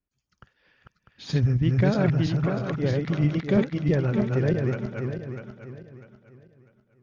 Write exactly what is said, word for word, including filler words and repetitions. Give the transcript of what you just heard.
Se dedica a la psicología clínica y a la vida.